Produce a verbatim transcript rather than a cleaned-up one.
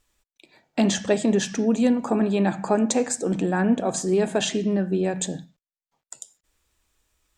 Entsprechende Studien kommen je nach Kontext und Land auf sehr verschiedene Werte.